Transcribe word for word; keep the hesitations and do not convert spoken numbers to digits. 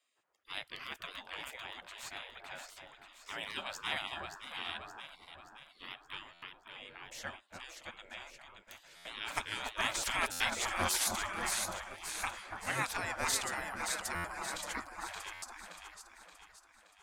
I don't know anything I want to say because I mean, I was there, I was there, I was there, I was there. I'm sure it's going to make it. We're going to tell you this story.